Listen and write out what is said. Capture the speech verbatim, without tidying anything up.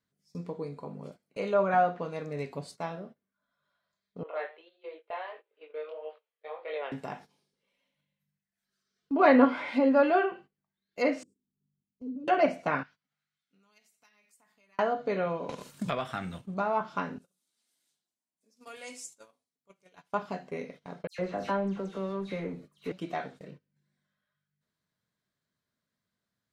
Es un poco incómodo. He logrado ponerme de costado un ratillo y tal, y luego tengo que levantarme. Bueno, el dolor es... El dolor está. No es tan exagerado, pero... Va bajando. Va bajando. Es molesto, porque la faja te aprieta tanto todo que, que quitártela.